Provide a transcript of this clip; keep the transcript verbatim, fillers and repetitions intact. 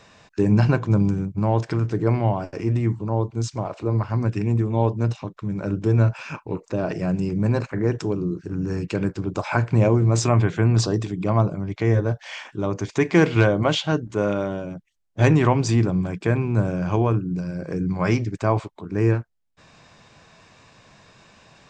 لان احنا كنا بنقعد كده تجمع عائلي ونقعد نسمع افلام محمد هنيدي ونقعد نضحك من قلبنا وبتاع. يعني من الحاجات وال- اللي كانت بتضحكني قوي مثلا في فيلم صعيدي في الجامعة الأمريكية ده، لو تفتكر مشهد آه، هاني رمزي لما كان آه، هو ال- المعيد بتاعه في الكلية.